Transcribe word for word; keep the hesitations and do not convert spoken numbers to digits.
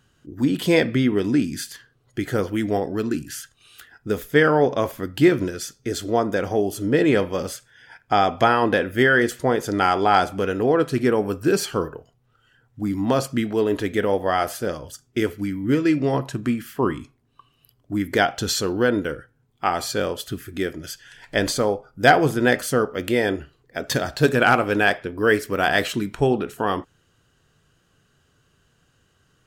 We can't be released because we won't release. The Pharaoh of forgiveness is one that holds many of us uh, bound at various points in our lives. But in order to get over this hurdle, we must be willing to get over ourselves. If we really want to be free, we've got to surrender ourselves to forgiveness. And so that was an excerpt. Again, I, t- I took it out of An Act of Grace, but I actually pulled it from